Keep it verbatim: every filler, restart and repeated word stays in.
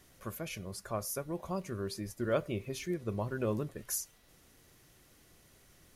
Professionals caused several controversies throughout the history of the modern Olympics.